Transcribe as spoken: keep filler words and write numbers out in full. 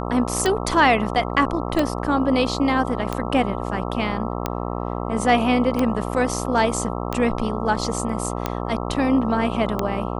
I'm so tired of that apple toast combination now that I forget it if I can. As I handed him the first slice of drippy lusciousness, I turned my head away.